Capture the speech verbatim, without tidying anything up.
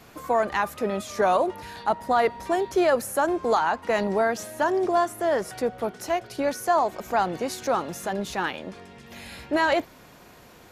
For an afternoon stroll, apply plenty of sunblock and wear sunglasses to protect yourself from the strong sunshine. Now, it